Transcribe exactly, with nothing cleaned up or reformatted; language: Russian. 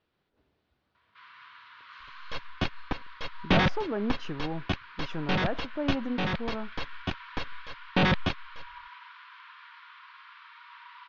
Да особо ничего. Еще на дачу поедем скоро.